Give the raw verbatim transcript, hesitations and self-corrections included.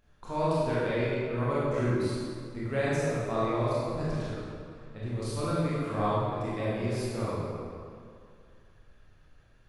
called their aid Robert Bruce, the grandson of Baliol's competitor, and he was solemnly crowned at the Abbey of Scone.